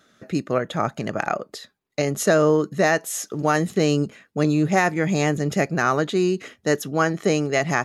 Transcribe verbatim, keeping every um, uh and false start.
people are talking about. And so that's one thing when you have your hands in technology, that's one thing that has